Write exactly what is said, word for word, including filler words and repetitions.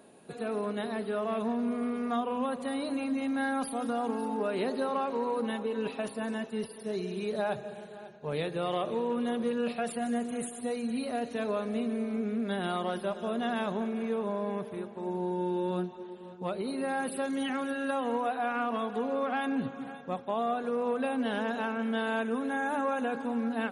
يؤتون أجرهم مرتين بما صبروا ويدرؤون بالحسنة السيئة ويدرؤون بالحسنة السيئة ومما رزقناهم ينفقون وإذا سمعوا اللغو أعرضوا عنه وقالوا لنا أعمالنا ولكم أعمالنا